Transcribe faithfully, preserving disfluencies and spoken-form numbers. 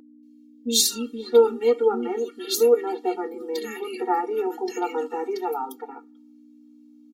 I són mútuament l'un esdeveniment contrari o complementari de l'altre.